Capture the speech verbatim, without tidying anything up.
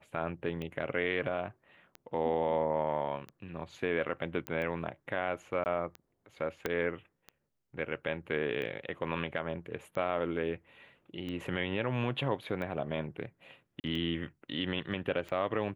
bastante en mi carrera o no sé, de repente tener una casa, o sea, ser de repente económicamente estable y se me vinieron muchas opciones a la mente y, y me, me interesaba preguntar